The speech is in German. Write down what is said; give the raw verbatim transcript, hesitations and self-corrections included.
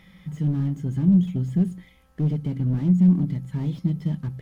nationalen Zusammenschlusses bildet der gemeinsam unterzeichnete